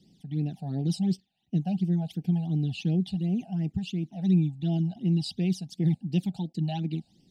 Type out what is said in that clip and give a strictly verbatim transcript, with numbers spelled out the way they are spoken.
for doing that for our listeners. And thank you very much for coming on the show today. I appreciate everything you've done in this space. It's very difficult to navigate